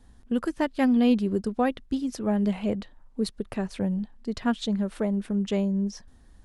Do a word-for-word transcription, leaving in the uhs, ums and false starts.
"Look at that young lady with the white beads around her head," whispered Catherine, detaching her friend from Jane's.